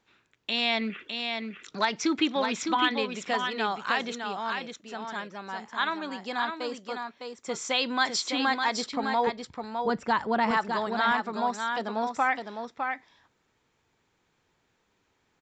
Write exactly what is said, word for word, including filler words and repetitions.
And and like two people like responded two people because responded you know because, I just you know, be on I just be sometimes on my I don't really get on Facebook, really on Facebook to say much to say too much. much. I just promote much. I just promote what's got what I have got, going on for most for the most part for the most part.